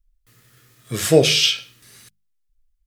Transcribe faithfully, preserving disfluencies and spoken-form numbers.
Vos.